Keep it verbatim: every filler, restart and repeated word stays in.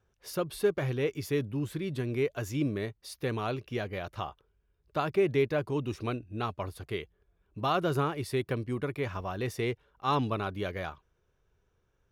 سب سے پہلے اسے دوسری جنگ عظیم میں استعمال کیا گیا تھا تاکہ ڈیٹا کو دشمن نہ پڑھ سکے بعد ازاں اسے کمپیوٹر کے حوالے سے عام بنا دیا گیا۔